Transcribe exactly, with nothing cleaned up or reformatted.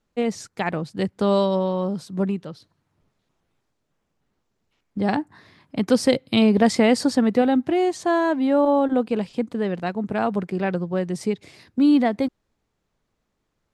caros, de estos bonitos, ¿ya? Entonces, eh, gracias a eso se metió a la empresa, vio lo que la gente de verdad compraba, porque claro, tú puedes decir, mira,